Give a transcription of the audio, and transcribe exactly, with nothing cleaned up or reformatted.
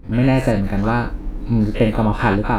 ไม่แน่ใจเหมือนกันว่าเป็นกรรมพันธุ์หรือเปล่า